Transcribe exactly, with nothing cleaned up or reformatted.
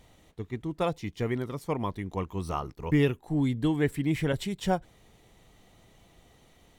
che tutta la ciccia viene trasformata in qualcos'altro. Per cui dove finisce la ciccia?